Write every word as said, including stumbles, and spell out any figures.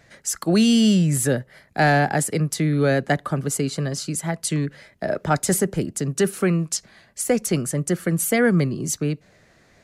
squeeze uh, us into uh, that conversation, as she's had to uh, participate in different settings and different ceremonies where